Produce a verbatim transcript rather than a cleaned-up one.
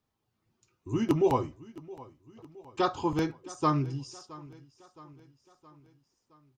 Rue de Moreuil, quatre-vingts, cent dix.